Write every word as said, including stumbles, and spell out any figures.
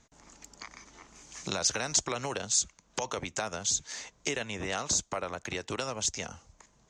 Les grans planures, poc habitades, eren ideals per a la criatura de bestiar.